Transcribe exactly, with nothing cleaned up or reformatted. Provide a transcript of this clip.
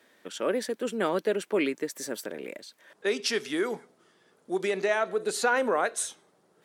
Όρισε τους νεότερους πολίτες της Αυστραλίας. Each of you will be endowed with the same rights